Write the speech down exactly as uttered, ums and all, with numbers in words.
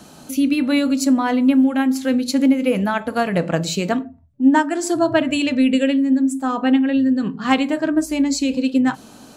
C B ഉപയോഗിച്ച് മാലിന്യം മൂടാൻ ശ്രമിച്ചതിനെതിരെ നാട്ടുകാരുടെ പ്രതിഷേധം. നഗരസഭാ പരിധിയിലെ വീടുകളിൽ നിന്നും സ്ഥാപനങ്ങളിൽ നിന്നും ഹരിതകർമ്മസേന ശേഖരിക്കുന്ന